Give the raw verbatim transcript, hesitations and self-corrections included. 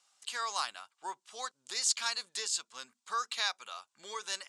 Carolina report this kind of discipline per capita more than